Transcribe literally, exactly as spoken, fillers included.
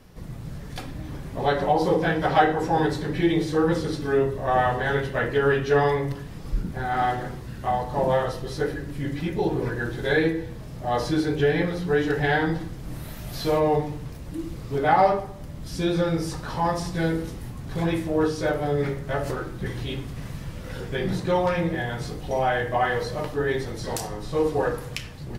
I'd like to also thank the High Performance Computing Services Group, uh, managed by Gary Jung, and I'll call out a specific few people who are here today. Uh, Susan James, raise your hand. So, without Susan's constant twenty-four seven effort to keep things going and supply BIOS upgrades and so on and so forth,